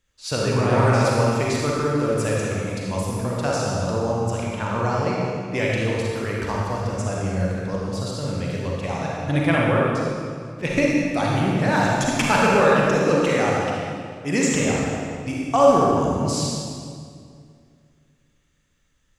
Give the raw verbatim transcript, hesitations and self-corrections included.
So they would organize one Facebook group that would say it's like an anti-Muslim protest, and another one that's like a counter rally. The idea was to create conflict inside the American political system and make it look chaotic. And it kind of worked. I mean, yeah, it kind of worked. It did look chaotic. It is chaotic. The other ones